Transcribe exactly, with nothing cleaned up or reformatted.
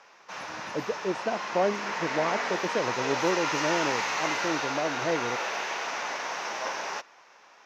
It, it's not fun to watch, like I said, like a Roberto Duran or Thomas James or Marvin Hayward.